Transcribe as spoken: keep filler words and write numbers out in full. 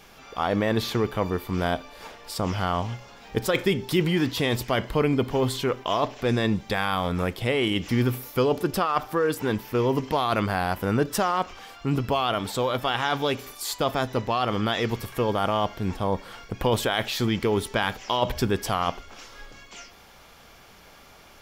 I managed to recover from that somehow. It's like they give you the chance by putting the poster up and then down. Like, hey, you do the fill up the top first and then fill the bottom half and then the top and the bottom. So if I have like stuff at the bottom, I'm not able to fill that up until the poster actually goes back up to the top.